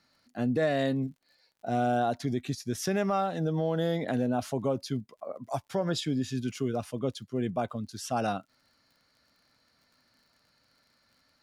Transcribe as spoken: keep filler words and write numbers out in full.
And then uh, I took the kids to the cinema in the morning, and then I forgot to, I promise you this is the truth, I forgot to put it back onto Salah.